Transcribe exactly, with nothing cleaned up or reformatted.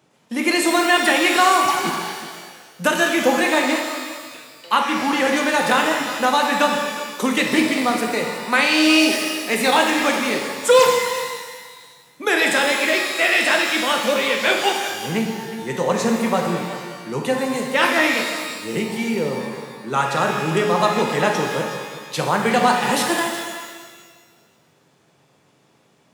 लेकिन इस उम्र में आप जाएंगे कहाँ? दर दर की ठोकरें खाएंगे। आपकी बूढ़ी हड्डियों में ना जान है ना आवाज में दम, खुल के भीख भी नहीं मांग सकते। मैं ऐसी आवाज नहीं बढ़ती है। चुप! मेरे जाने की नहीं तेरे जाने की बात हो रही है। मैं वो नहीं, ये तो और शर्म की बात हुई। लोग क्या कहेंगे? क्या कहेंगे? यही कि लाचार बूढ़े माँ बाप को अकेला छोड़कर जवान बेटा बात ऐश कर रहा है।